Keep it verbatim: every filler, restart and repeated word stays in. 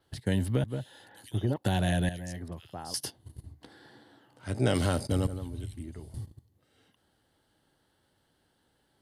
könyvbe, utána erre exakt választ. Hát nem, hát nem, nem vagyok író.